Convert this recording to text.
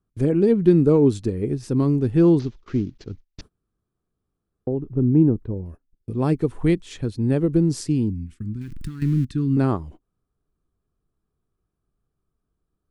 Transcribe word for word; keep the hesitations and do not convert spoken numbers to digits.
There lived in those days, among the hills of Crete, a called the Minotaur, the like of which has never been seen from that time until now.